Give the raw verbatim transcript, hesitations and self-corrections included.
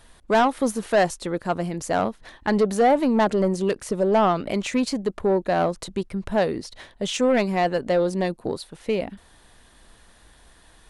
Ralph was the first to recover himself, and observing Madeline's looks of alarm, entreated the poor girl to be composed, assuring her that there was no cause for fear.